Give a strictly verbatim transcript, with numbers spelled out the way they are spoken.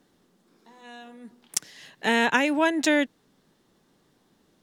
Um, uh, I wondered